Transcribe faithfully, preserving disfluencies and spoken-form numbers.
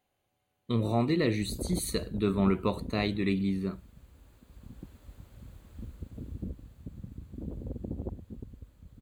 On rendait la justice devant le portail de l'église.